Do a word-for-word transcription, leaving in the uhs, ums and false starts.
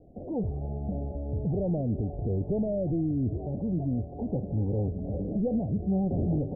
В romantickej komédii tak uvidí skutečnú rodinu. Jedna hypnóza